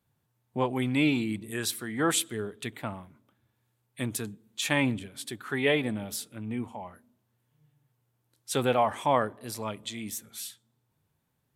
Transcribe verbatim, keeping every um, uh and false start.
What we need is for your Spirit to come and to change us, to create in us a new heart, so that our heart is like Jesus.